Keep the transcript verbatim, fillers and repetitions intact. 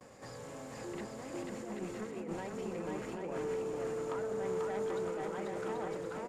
In nineteen ninety-four, auto manufacturers decided to call